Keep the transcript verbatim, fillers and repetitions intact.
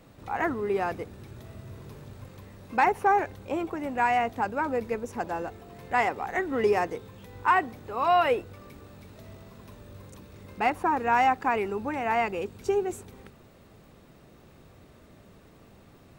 අර රුලියාදේ බයිෆර් එහෙන් කුදින් රායා තදුවා වෙග්ගෙබස් හදාලා රායා වර රුලියාදේ අදෝයි බයිෆර් රායා කාරි නුබුනේ රායාගේ එච්චිවස්